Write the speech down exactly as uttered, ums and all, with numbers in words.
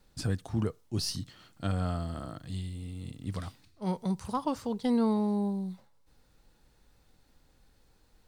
ça va être cool aussi. Euh, et, et voilà. On, on pourra refourguer nos...